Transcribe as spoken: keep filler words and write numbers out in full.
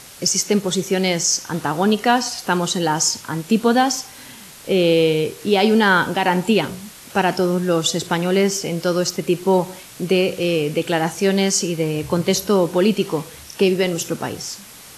existen posiciones antagónicas, estamos en las antípodas eh, y hay una garantía para todos los españoles en todo este tipo de eh, declaraciones y de contexto político que vive nuestro país.